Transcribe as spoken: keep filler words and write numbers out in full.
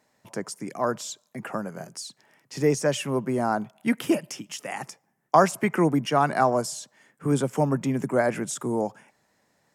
the arts, and current events. Today's session will be on You Can't Teach That. Our speaker will be John Ellis, who is a former dean of the graduate school